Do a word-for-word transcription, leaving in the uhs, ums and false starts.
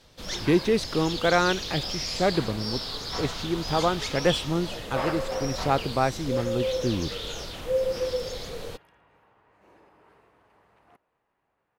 بیٚیہِ چھِ أسۍ کٲم کران اَسہِ چھُ شَڈ بنومُت أسۍ چھِ یِم تھاوان شَڈس منٛز اگر أسۍ کُنہِ ساتہٕ باسہِ یِمن لٔج تۭر۔